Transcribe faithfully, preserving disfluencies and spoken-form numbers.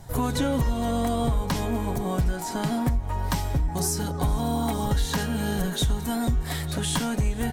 过就和默的他我是我是手段都说你别